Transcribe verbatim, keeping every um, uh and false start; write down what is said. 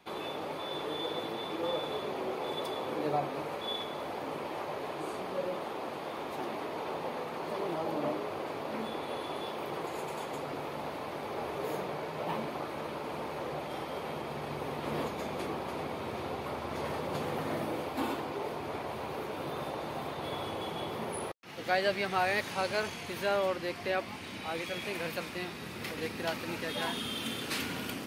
Guys अभी हम आ गए हैं खाकर पिज़्ज़ा और देखते हैं अब आगे चलते हैं, घर चलते हैं और देखते रास्ते में क्या क्या है।